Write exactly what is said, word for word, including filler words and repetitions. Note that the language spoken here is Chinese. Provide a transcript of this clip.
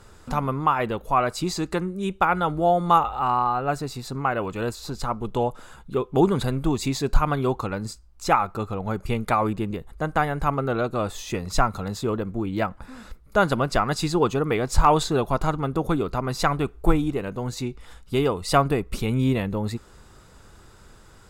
他们卖的话呢，其实跟一般的 Walmart 啊那些其实卖的我觉得是差不多，有某种程度其实他们有可能价格可能会偏高一点点，但当然他们的那个选项可能是有点不一样。但怎么讲呢，其实我觉得每个超市的话，他们都会有他们相对贵一点的东西，也有相对便宜一点的东西。